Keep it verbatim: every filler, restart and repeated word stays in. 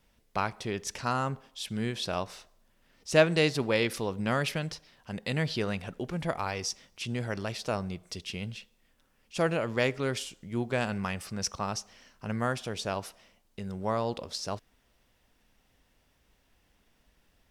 back to its calm, smooth self. Seven days away full of nourishment and inner healing had opened her eyes. She knew her lifestyle needed to change. Started a regular yoga and mindfulness class and immersed herself in the world of self